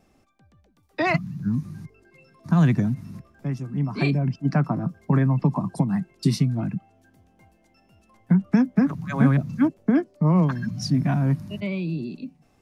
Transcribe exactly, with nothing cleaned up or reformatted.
え高典くん大丈夫。今ハイダール引いたから俺のとこは来ない。自信がある。えええおやおやおやええうん違う。